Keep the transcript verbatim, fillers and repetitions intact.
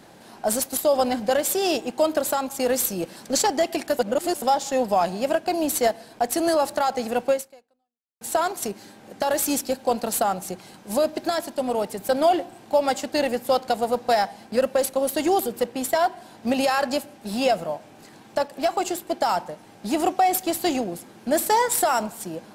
застосованих до Росії і контрсанкцій Росії. Лише декілька цифр з вашої уваги. Єврокомісія оцінила втрати європейської економіки санкцій та російських контрсанкцій. В дві тисячі п'ятнадцятому році це нуль цілих чотири десятих відсотка ВВП Європейського Союзу, це п'ятдесят мільярдів євро. Так я хочу спитати, Європейський Союз несе санкції